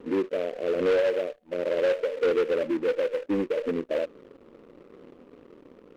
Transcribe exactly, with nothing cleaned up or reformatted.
vita alla nuova barra rossa sede della biblioteca civica, quindi